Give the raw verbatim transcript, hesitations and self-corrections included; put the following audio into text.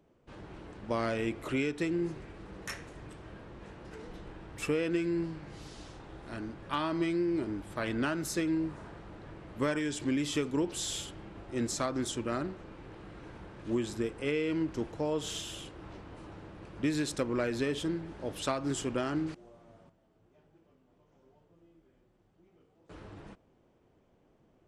by creating, training, and arming and financing various militia groups in southern Sudan with the aim to cause destabilization of southern Sudan.